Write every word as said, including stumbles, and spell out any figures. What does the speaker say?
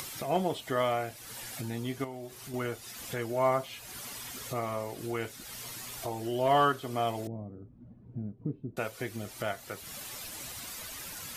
It's almost dry, and then you go with a wash uh, with a large amount of water, and it pushes that pigment back. That's